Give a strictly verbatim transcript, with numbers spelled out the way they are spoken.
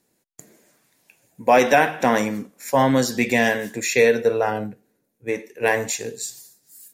By that time, farmers began to share the land with ranchers.